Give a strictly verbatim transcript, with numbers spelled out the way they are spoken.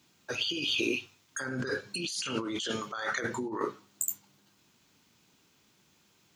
Ahihe, and the eastern region by Kaguru.